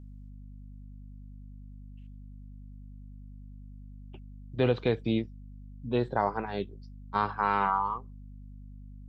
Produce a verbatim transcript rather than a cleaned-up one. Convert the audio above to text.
De los que sí les trabajan a ellos. Ajá.